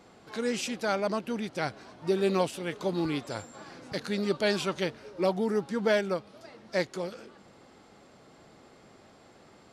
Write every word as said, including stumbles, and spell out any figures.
Crescita alla maturità delle nostre comunità e quindi penso che l'augurio più bello, ecco,